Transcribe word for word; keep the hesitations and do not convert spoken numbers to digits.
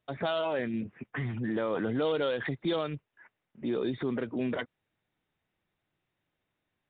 basado en lo, los logros de gestión. Digo, hizo un, un